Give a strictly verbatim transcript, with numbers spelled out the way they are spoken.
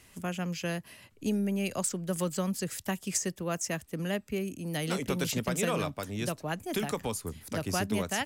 Uważam, że im mniej osób dowodzących w takich sytuacjach, tym lepiej i najlepiej. No i to też nie pani rola. Pani jest Dokładnie tylko tak. posłem w takiej Dokładnie sytuacji.